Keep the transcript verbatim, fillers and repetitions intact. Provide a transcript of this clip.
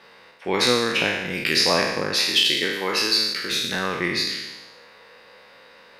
Voiceover technique is likewise used to give voices and personalities